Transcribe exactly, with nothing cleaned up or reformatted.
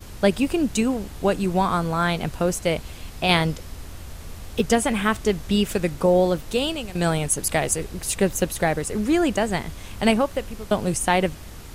Like, you can do what you want online and post it, and it doesn't have to be for the goal of gaining a million subscribers. Subscribers. It really doesn't. And I hope that people don't lose sight of